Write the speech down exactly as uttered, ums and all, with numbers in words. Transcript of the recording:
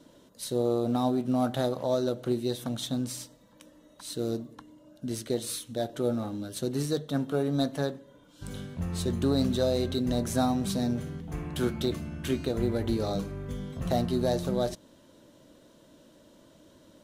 So now we do not have all the previous functions, so this gets back to our normal. So this is a temporary method, so do enjoy it in exams and to trick, trick everybody all. Thank you guys for watching.